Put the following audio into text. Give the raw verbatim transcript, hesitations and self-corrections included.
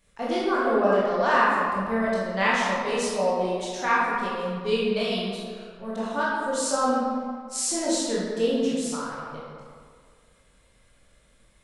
I did not know whether to laugh and compare it to the National Baseball League's trafficking in big names or to hunt for some sinister danger sign.